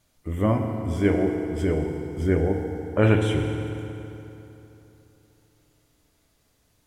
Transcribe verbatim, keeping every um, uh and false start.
vingt zéro zéro zéro Ajaccio